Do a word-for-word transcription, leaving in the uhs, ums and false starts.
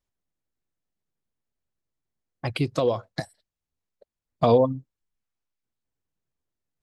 اكيد طبعا. هو